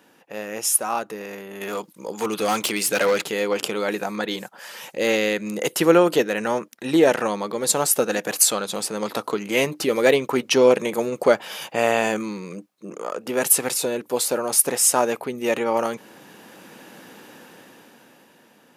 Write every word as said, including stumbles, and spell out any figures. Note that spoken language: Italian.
eh, estate, ho, ho voluto anche visitare qualche, qualche località marina. E, e ti volevo chiedere, no? Lì a Roma come sono state le persone? Sono state molto accoglienti o magari in quei giorni comunque ehm, diverse persone del posto erano stressate e quindi arrivavano anche...